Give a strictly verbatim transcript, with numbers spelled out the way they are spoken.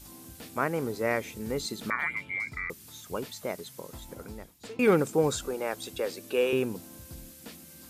My name is Ash, and this is my swipe status bar starting now. So here in a full screen app such as a game,